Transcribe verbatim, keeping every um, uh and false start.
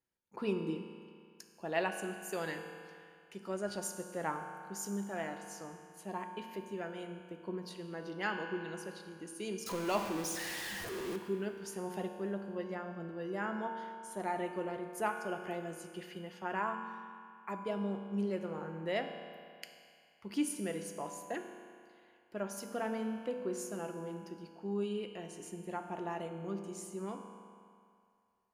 Quindi, qual è la soluzione? Che cosa ci aspetterà? Questo metaverso sarà effettivamente come ce lo immaginiamo, quindi una specie di The Sims con l'Oculus, in cui noi possiamo fare quello che vogliamo quando vogliamo? Sarà regolarizzato? La privacy che fine farà? Abbiamo mille domande, pochissime risposte, però sicuramente questo è un argomento di cui eh, si sentirà parlare moltissimo